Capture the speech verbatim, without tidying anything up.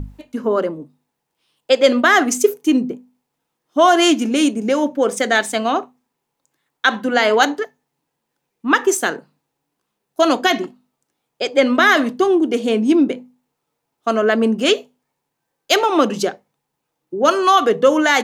hoore mum eɗen mbaawi siftinde hooreeji leydi Léopold Sédar Senghor, Abdoulaye Wade, Macky Sall. Kono kadi eɗen mbaawi tongude heen yimɓe hono Lamine Gueye e Mamadou Dia wonnooɓe dowlaaji